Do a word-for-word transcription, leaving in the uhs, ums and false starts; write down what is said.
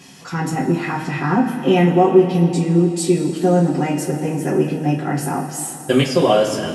content we have to have and what we can do to fill in the blanks with things that we can make ourselves. That makes a lot of sense.